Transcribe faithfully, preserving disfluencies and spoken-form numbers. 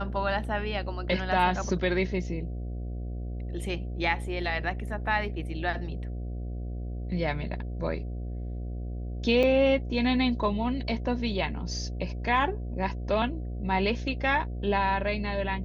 tampoco la sabía, como que no la Está saca. súper difícil. Sí, ya, sí, la verdad es que esa estaba difícil, lo admito. Ya, mira, voy. ¿Qué tienen en común estos villanos? Scar, Gastón, Maléfica, la Reina Blanca.